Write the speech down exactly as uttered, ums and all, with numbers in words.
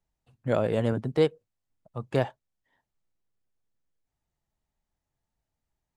Rồi anh em mình tính tiếp. Ok.